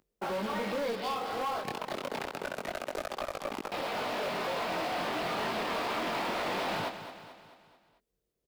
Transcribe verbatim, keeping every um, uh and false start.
Going over the bridge.